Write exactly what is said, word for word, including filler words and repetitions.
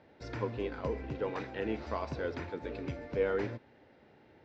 poking out. You don't want any crosshairs because they can be very